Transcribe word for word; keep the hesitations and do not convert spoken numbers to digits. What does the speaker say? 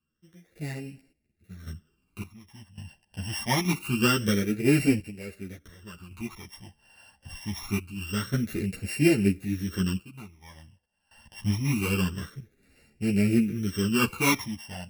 Fahren. Das ist freundlich zu sein bei der Begrüßung zum Beispiel, da braucht man einen Tuch dazu. Sich für die Sachen zu interessieren, die sie von den Kindern wollen. Das müssen die selber machen. Und dann hinten mit so ja kreativ sein.